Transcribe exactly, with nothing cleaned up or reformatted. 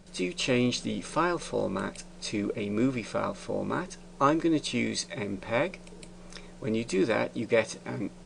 To change the file format to a movie file format, I'm going to choose M P E G. When you do that, you get an